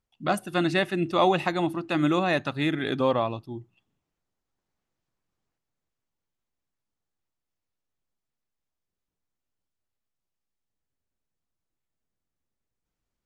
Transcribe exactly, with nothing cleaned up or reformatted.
بس فانا شايف ان انتوا اول حاجه المفروض تعملوها هي تغيير الاداره على طول.